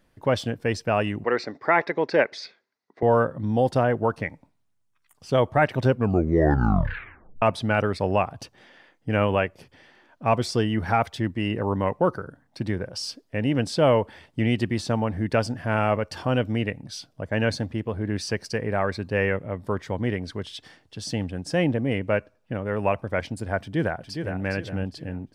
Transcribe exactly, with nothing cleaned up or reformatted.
The question at face value, what are some practical tips for multi-working? So practical tip number one, jobs matters a lot. You know, like obviously you have to be a remote worker to do this. And even so, you need to be someone who doesn't have a ton of meetings. Like I know some people who do six to eight hours a day of, of virtual meetings, which just seems insane to me. But, you know, there are a lot of professions that have to do that, to do that, management do that, do that. and